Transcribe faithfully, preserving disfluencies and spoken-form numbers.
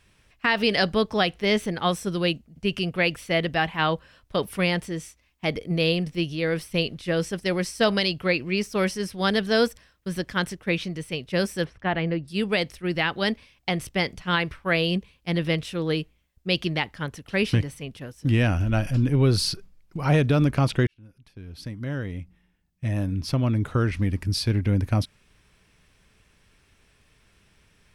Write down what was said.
having a book like this, and also the way Deacon Greg said about how Pope Francis had named the year of Saint Joseph. There were so many great resources. One of those was the consecration to Saint Joseph. God, I know you read through that one and spent time praying and eventually making that consecration to Saint Joseph. Yeah, and I, and it was, I had done the consecration to Saint Mary, and someone encouraged me to consider doing the consecration